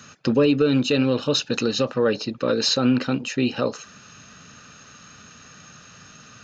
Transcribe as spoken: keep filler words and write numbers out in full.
The Weyburn General Hospital is operated by the Sun Country Health.